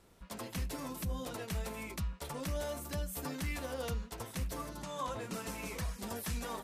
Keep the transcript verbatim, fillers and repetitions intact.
دیگه توفان منی، برو از دست میرم، آخه تو مال منی. نازینا